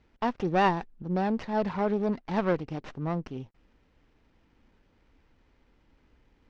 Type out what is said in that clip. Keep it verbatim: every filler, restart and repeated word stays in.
After that, the man tried harder than ever to catch the monkey.